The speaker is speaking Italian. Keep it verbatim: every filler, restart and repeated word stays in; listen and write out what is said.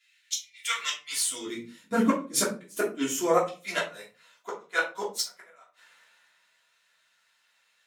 Ritorno al Missouri per quello che sarebbe stato il suo rally finale, quello che la consacrerà